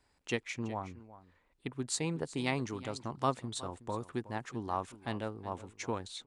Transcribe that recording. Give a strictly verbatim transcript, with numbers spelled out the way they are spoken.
Objection one. It would seem that the angel does not love himself both with natural love and a love of choice.